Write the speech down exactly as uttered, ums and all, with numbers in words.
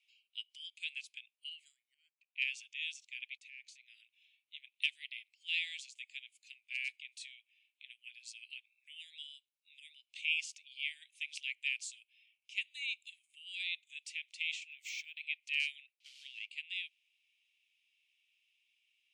A bullpen that's been overworked as it is, it's got to be taxing on even everyday players as they kind of come back into, you know, what is a, a normal, normal paced year, things like that. So can they avoid the temptation of shutting it down early? Can they